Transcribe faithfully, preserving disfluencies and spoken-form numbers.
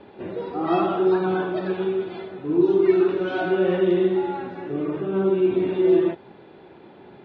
दूर